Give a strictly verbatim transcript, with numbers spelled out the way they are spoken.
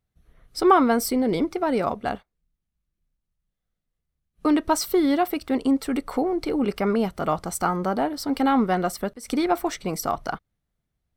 som används synonymt till variabler. Under pass fyra fick du en introduktion till olika metadatastandarder som kan användas för att beskriva forskningsdata.